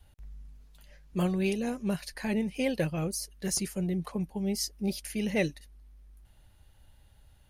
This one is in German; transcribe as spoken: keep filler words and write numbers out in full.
Manuela macht keinen Hehl daraus, dass sie von dem Kompromiss nicht viel hält.